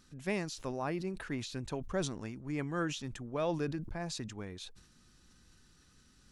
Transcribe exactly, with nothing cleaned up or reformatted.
advanced, the light increased until presently we emerged into well-lit passageways.